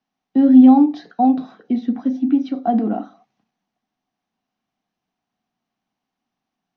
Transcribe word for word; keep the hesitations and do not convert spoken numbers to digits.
Euryanthe entre et se précipite sur Adolar.